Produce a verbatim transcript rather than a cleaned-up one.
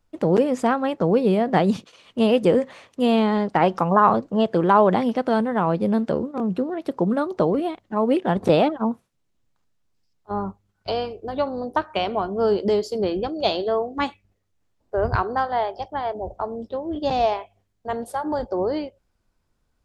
Tuổi, sáu mấy tuổi gì á, tại vì nghe cái chữ, nghe tại còn lâu, nghe từ lâu rồi đã nghe cái tên nó rồi cho nên tưởng đâu chú nó chắc cũng lớn tuổi á, đâu biết là nó trẻ đâu. Ờ. Ê, nói chung tất cả mọi người đều suy nghĩ giống vậy luôn mày. Tưởng ổng đâu là chắc là một ông chú già năm sáu mươi tuổi